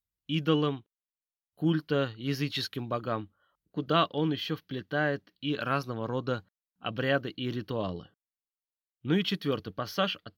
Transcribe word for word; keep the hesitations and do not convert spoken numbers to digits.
идолам, культа языческим богам, куда он еще вплетает и разного рода обряды и ритуалы. Ну и четвертый пассаж о